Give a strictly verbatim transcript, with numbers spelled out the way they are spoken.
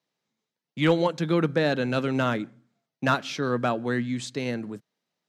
You don't want to go to bed another night not sure about where you stand with